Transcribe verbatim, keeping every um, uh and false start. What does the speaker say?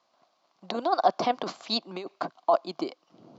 Do not attempt to feed milk or eat it.